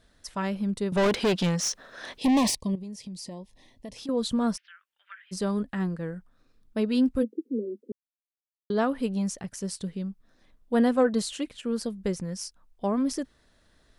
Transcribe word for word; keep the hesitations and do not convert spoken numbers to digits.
satisfy him to avoid Higgins. He must convince himself that he was master over his own anger, by being particularly careful to allow Higgins access to him whenever the strict rules of business or Missus